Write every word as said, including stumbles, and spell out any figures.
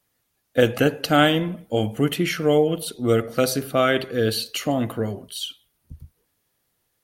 At that time, all British roads were classified as trunk roads.